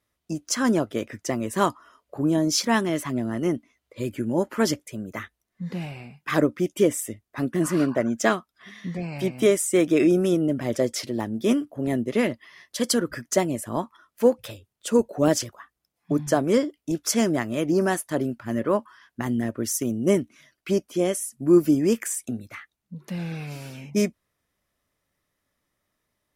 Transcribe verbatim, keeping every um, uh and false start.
이천여 개 극장에서 공연 실황을 상영하는 대규모 프로젝트입니다. 네. 바로 비티에스, 방탄소년단이죠. 네. 비티에스에게 의미 있는 발자취를 남긴 공연들을 최초로 극장에서 포케이, 초고화질과 오 점 일 입체음향의 리마스터링판으로 만나볼 수 있는 비티에스 무비 윅스입니다. 네. 이